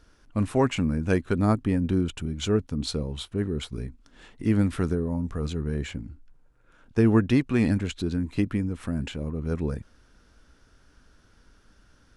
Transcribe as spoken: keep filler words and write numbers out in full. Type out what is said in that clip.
Unfortunately, they could not be induced to exert themselves vigorously, even for their own preservation. They were deeply interested in keeping the French out of Italy.